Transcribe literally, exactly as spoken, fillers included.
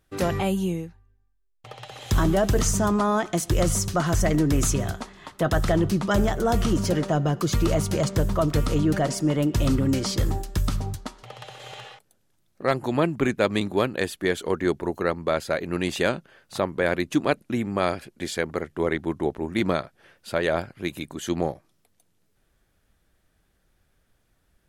Anda bersama S B S Bahasa Indonesia. Dapatkan lebih banyak lagi cerita bagus di sbs.com.au garis miring Indonesian. Rangkuman berita mingguan S B S Audio Program Bahasa Indonesia sampai hari Jumat lima Desember dua ribu dua puluh lima. Saya Riki Kusumo.